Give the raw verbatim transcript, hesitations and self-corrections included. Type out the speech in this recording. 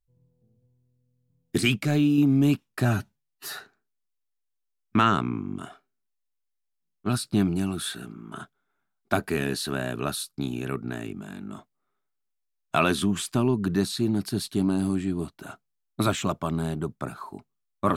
Říkají mi Kat. Mám. Vlastně měl jsem také své vlastní rodné jméno. Ale zůstalo kdesi na cestě mého života, zašlapané do prachu,